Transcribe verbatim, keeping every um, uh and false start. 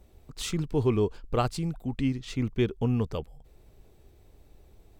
শিল্প হল প্রাচীন কুটির শিল্পের অন্যতম।